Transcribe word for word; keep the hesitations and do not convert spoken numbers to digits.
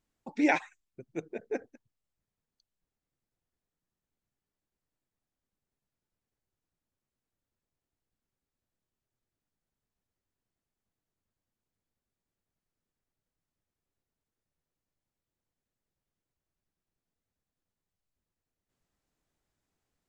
Copiar.